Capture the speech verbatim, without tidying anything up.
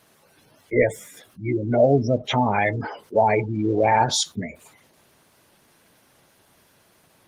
If you know the time, why do you ask me?